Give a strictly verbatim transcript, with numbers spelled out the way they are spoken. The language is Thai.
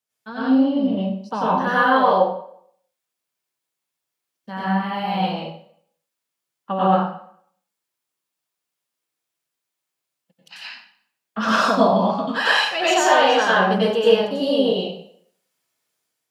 อืม สอง เท่า ใช่ เพราะว่า อ๋อ ไม่ใช่ค่ะ เป็นเกมที่